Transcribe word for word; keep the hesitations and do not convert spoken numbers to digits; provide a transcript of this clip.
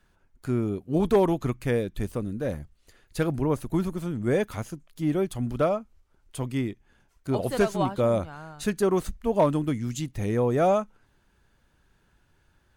그 오더로 그렇게 됐었는데 제가 물어봤어요. 고인석 교수님 왜 가습기를 전부 다 저기 그 없앴습니까? 하셨냐. 실제로 습도가 어느 정도 유지되어야